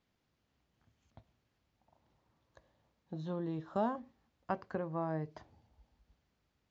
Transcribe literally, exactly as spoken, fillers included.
зулейха открывает